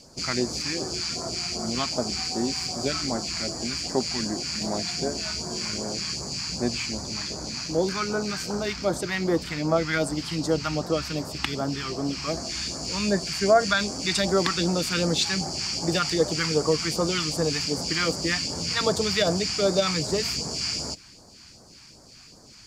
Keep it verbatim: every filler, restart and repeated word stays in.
Kaleci Murat'la birlikteyiz. Güzel bir maç çıkarttınız. Çok gollü bir maçtı. Ee, ne düşünüyorsun maçta? Bol goller olmasında ilk başta benim bir etkenim var. Birazcık ikinci yarıda motivasyon eksikliği, bende yorgunluk var. Onun etkisi var. Ben geçenki röportajımda söylemiştim. Biz artık rakibimize korkuyu salıyoruz bu sene de playoff diye. Yine maçımızı yendik. Böyle devam edeceğiz.